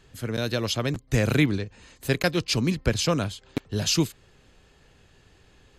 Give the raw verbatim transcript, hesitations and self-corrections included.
enfermedad, ya lo saben, terrible. Cerca de ocho mil personas la sufren.